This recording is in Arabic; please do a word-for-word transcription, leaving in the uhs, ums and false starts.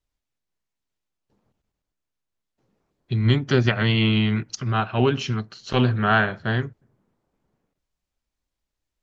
ان انت يعني ما حاولش انك تتصالح معاه، فاهم؟